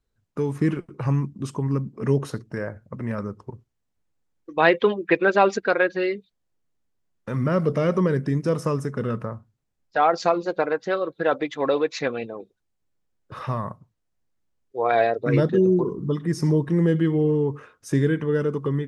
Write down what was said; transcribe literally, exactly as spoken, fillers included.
तो फिर हम उसको मतलब रोक सकते हैं अपनी आदत को। तो भाई तुम कितने साल से कर रहे थे? मैं बताया तो, मैंने तीन चार साल से कर रहा था। चार साल से कर रहे थे और फिर अभी छोड़े हुए छह महीने हो गए। हाँ। वाह यार भाई, मैं तो तो, तो बल्कि स्मोकिंग में भी वो सिगरेट वगैरह तो कम ही